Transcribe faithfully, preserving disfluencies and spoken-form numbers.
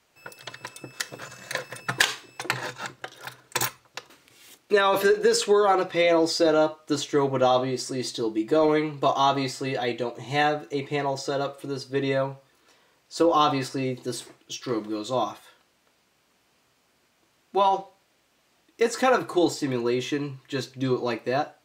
Now, if this were on a panel setup, the strobe would obviously still be going, but obviously I don't have a panel setup for this video, so obviously this strobe goes off. Well, it's kind of a cool simulation, just do it like that.